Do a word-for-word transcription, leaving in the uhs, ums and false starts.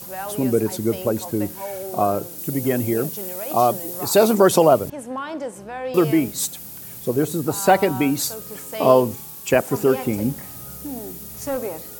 But it's a good place to uh, to begin here. Uh, it says in verse eleven, his mind is very other beast. So this is the second beast of chapter thirteen. Hmm. Soviet.